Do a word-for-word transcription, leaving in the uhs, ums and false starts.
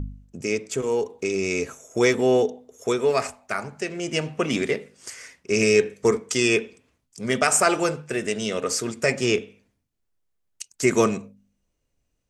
De hecho, eh, juego, juego bastante en mi tiempo libre, eh, porque me pasa algo entretenido. Resulta que, que con